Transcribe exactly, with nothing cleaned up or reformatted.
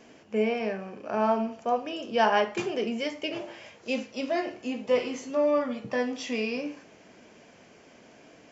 damn um for me ya I think the easiest thing if even if there is no return tray